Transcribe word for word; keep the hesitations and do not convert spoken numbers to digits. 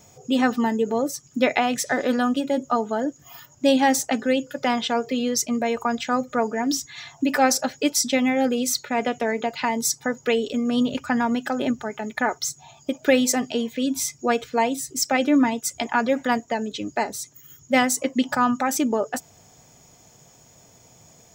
They have mandibles. Their eggs are elongated oval. They has a great potential to use in biocontrol programs because of its generalist predator that hunts for prey in many economically important crops. It preys on aphids, whiteflies, spider mites, and other plant-damaging pests. Thus, it became possible as